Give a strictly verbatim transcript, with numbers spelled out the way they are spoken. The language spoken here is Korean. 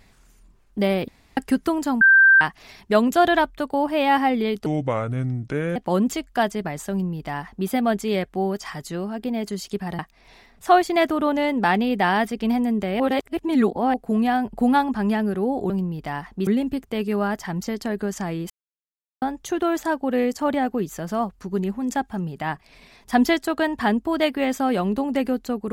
네, 교통정보. 명절을 앞두고 해야 할 일도 많은데 먼지까지 말썽입니다. 미세먼지 예보 자주 확인해 주시기 바랍니다. 서울 시내 도로는 많이 나아지긴 했는데 올해 밀로 공항, 공항 방향으로 오름입니다. 올림픽대교와 잠실철교 사이 추돌 사고를 처리하고 있어서 부근이 혼잡합니다. 잠실 쪽은 반포대교에서 영동대교 쪽으로